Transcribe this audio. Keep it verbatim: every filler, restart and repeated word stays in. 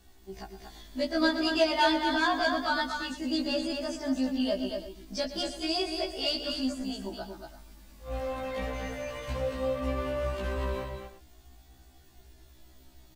वित्त मंत्री के ऐलान के बाद अब पांच फीसदी बेसिक कस्टम ड्यूटी लगेगी, जबकि सेस एक फीसदी होगा।